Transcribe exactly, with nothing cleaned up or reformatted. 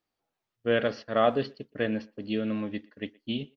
Вираз радості при несподіваному відкритті